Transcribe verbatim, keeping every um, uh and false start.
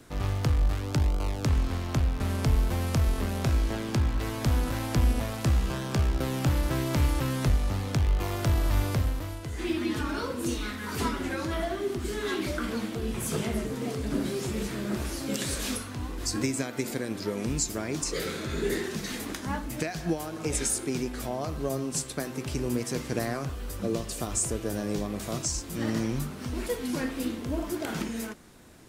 So these are different drones, right? That one is a speedy car, runs twenty kilometers per hour, a lot faster than any one of us. Mm-hmm. What's a twenty? What would that be?